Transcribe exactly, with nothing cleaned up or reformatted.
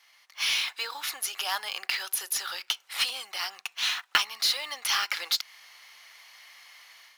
Wir rufen Sie gerne in Kürze zurück. Vielen Dank. Einen schönen Tag wünscht